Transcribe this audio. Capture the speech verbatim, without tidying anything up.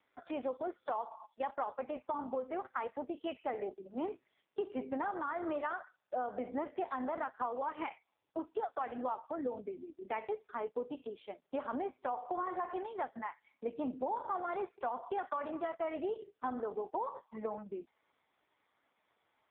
चीजों को स्टॉक या प्रॉपर्टीज को हम बोलते हैं हाइपोथिकेट कर लेती हूँ कि जितना माल मेरा बिजनेस के अंदर रखा हुआ है उसके अकॉर्डिंग वो आपको लोन दे देगी। That is hypothecation. कि हमें स्टॉक को वहां जाके नहीं रखना है, लेकिन वो हमारे स्टॉक के अकॉर्डिंग क्या करेगी, हम लोगों को लोन देगी।